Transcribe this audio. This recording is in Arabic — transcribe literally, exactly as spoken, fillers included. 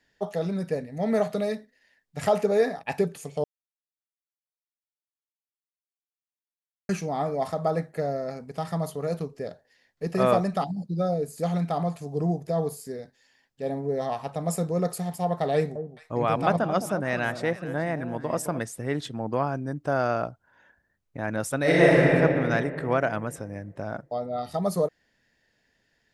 كلمني تاني، المهم رُحت أنا إيه، دخلت بقى إيه، عاتبته في الحوار. ماشي وع وأخبّي عليك بتاع خمس ورقات وبتاع، أنت ينفع اللي آه. أنت عملته ده الصياح اللي أنت عملته في الجروب وبتاع والص يعني حتى المثل بيقول لك صاحب صاحبك على عيبه، هو أنت أنت عامة عملت أصلا هي أنا شايف إن هي يعني الموضوع أصلا ما يستاهلش موضوع إن أنت يعني أصلا إيه اللي يخليني أخبي من عليك ورقة مثلا يعني أنت. وأنا خمس ورقات